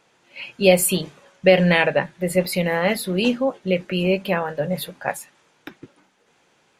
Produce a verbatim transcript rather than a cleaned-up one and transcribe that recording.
Y así, Bernarda, decepcionada de su hijo, le pide que abandone su casa.